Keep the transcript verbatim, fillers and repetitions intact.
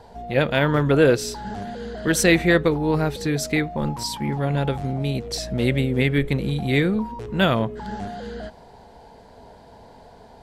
Yep, I remember this. We're safe here, but we'll have to escape once we run out of meat. Maybe, maybe we can eat you? No.